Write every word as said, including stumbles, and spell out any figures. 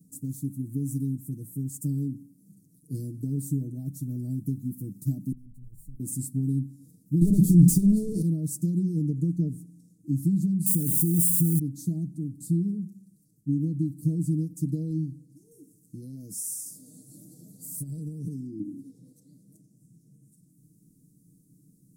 especially if you're visiting for the first time. And those who are watching online, thank you for tapping into our service this morning. We're going to continue in our study in the book of Ephesians, so please turn to chapter two. We will be closing it today. Yes, finally.